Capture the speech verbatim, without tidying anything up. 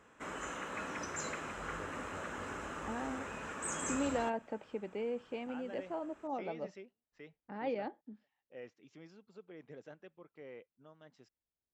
Ah, similar, ChatGPT, Gemini, ¿de esa Ándale. dónde estamos Sí, sí, hablando? sí, sí, Ah, justo. ¿ya? Este, y se me hizo súper, súper interesante porque, no manches.